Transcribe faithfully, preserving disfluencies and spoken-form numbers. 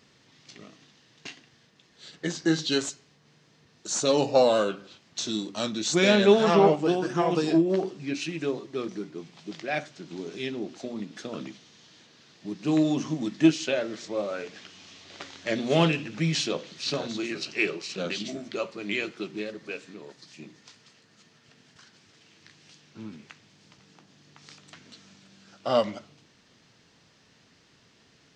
It's it's just so hard to understand well, those, how, those, how those they... Old, you see, the, the, the, the, the Blacksters were in Oconee County were those who were dissatisfied and wanted to be something somewhere else. And they moved up in here because they had a better opportunity. Mm. Um,